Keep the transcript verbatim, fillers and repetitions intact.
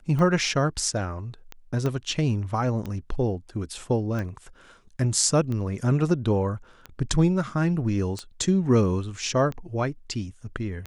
He heard a sharp sound, as of a chain violently pulled to its full length, and suddenly under the door, between the hind wheels, two rows of sharp white teeth appeared.